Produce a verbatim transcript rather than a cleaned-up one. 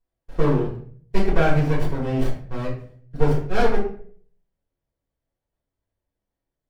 So think about his explanation, right? Because that would